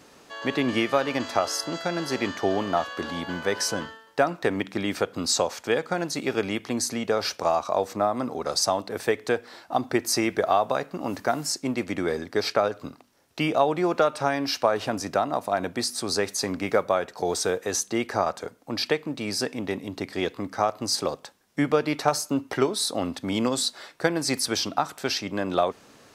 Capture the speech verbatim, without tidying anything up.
Mit den jeweiligen Tasten können Sie den Ton nach Belieben wechseln. Dank der mitgelieferten Software können Sie Ihre Lieblingslieder, Sprachaufnahmen oder Soundeffekte am P C bearbeiten und ganz individuell gestalten. Die Audiodateien speichern Sie dann auf eine bis zu sechzehn Gigabyte große S D-Karte und stecken diese in den integrierten Kartenslot. Über die Tasten Plus und Minus können Sie zwischen acht verschiedenen Laut